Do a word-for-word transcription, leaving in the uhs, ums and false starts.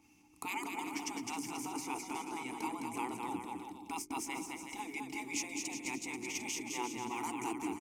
कारण मनुष्य जसजसा शास्त्रांना यथावत जाणतो तसतसे त्या विद्येविषयीचे त्याचे विशेष ज्ञान वाढत जाते.